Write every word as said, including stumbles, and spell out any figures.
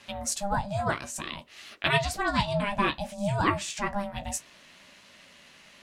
things to what you want to say. And I just want to let you know that if you are struggling with this